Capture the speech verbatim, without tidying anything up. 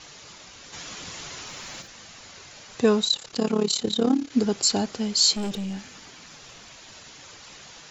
пес второй сезон двадцатая серия